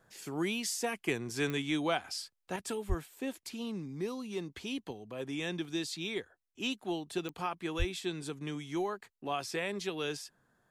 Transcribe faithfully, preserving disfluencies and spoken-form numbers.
three seconds in the U S That's over fifteen million people by the end of this year, equal to the populations of New York, Los Angeles,